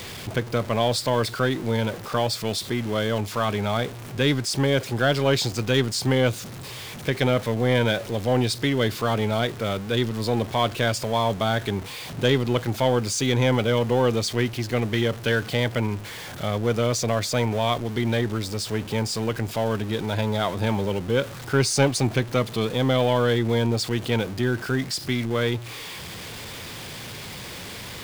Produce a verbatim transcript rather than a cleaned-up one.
Picked up an All-Stars crate win at Crossville Speedway on Friday night. David Smith, congratulations to David Smith picking up a win at Livonia Speedway Friday night. Uh, David was on the podcast a while back, and David, looking forward to seeing him at Eldora this week. He's going to be up there camping uh, with us in our same lot. We'll be neighbors this weekend, so looking forward to getting to hang out with him a little bit. Chris Simpson picked up the M L R A win this weekend at Deer Creek Speedway.